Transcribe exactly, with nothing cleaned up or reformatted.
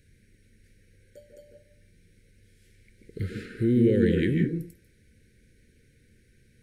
Who are you?